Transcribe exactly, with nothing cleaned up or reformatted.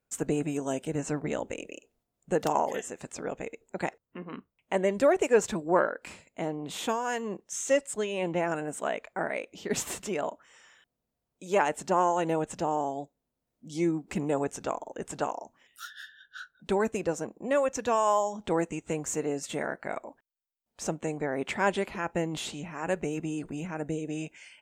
the baby like it is a real baby. The doll as if it's a real baby. Okay. Mm-hmm. And then Dorothy goes to work, and Sean sits Leanne down and is like, all right, here's the deal. Yeah, it's a doll. I know it's a doll. You can know it's a doll. It's a doll. Dorothy doesn't know it's a doll. Dorothy thinks it is Jericho. Something very tragic happened. She had a baby. We had a baby.